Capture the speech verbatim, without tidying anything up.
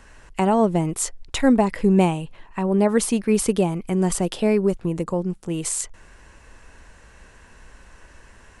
At all events, turn back who may, I will never see Greece again unless I carry with me the golden fleece.